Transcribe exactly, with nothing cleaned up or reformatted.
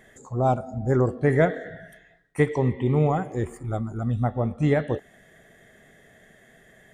escolar del Ortega, que continúa, es la, la misma cuantía. Pues